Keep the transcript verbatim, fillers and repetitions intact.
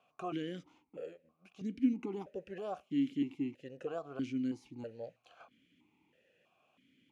colère, euh, qui n'est plus une colère populaire, qui, qui, qui, qui est une colère de la jeunesse finalement.